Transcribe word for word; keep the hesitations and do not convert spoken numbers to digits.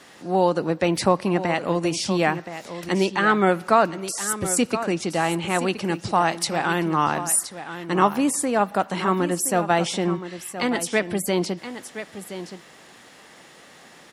war that we've been talking about all this year, and the armour of God specifically today, and how we can apply it to our own lives. And obviously I've got the helmet of salvation, and it's represented